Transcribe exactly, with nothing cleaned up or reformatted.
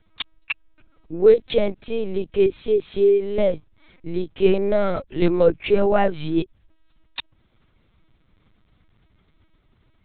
Wecenti like sesele like na le mo tchwe wa vie.